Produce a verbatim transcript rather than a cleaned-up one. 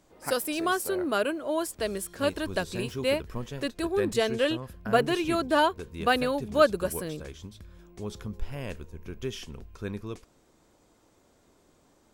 سوسیما سُنٛد مرُن اوس تٔمِس خٲطرٕ تکلیف دہ تہٕ تِہُنٛد جنرل بھدریودھا بنٛیوو بۄد گۄسٲنۍ۔